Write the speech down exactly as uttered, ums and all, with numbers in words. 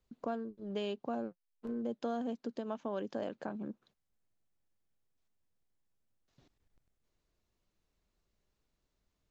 ¿Cuál de cuál de todas es tu tema favorito de Arcángel?